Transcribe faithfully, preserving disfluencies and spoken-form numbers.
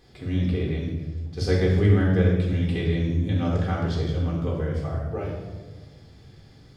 communicating. Just like if we weren't good at communicating in other conversation, it wouldn't go very far. Right.